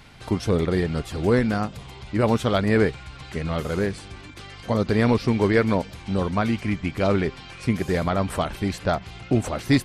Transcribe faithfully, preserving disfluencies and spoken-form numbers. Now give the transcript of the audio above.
Curso del Rey en Nochebuena, íbamos a la nieve, que no al revés. Cuando teníamos un gobierno normal y criticable, sin que te llamaran fascista, un fascista.